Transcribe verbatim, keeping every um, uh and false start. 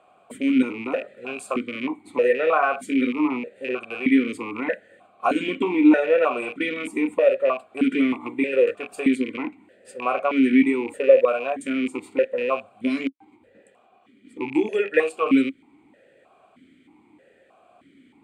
ஃபோனில் இருந்தால் இன்ஸ்டால் பண்ணணும். ஸோ அது என்னென்ன ஆப்ஸுங்கிறத நான் இந்த வீடியோவில் சொல்கிறேன். அது மட்டும் இல்லாமல் நம்ம எப்படியெல்லாம் சேஃபாக இருக்கலாம் இருக்கலாம் அப்படிங்கிற ஒரு டிப்ஸையும் சொல்கிறேன். ஸோ மறக்காமல் இந்த வீடியோ ஃபுல்லாக பாருங்கள், சேனல் சப்ஸ்கிரைப் பண்ணலாம். So Google play ஸ்டோர்லேருந்து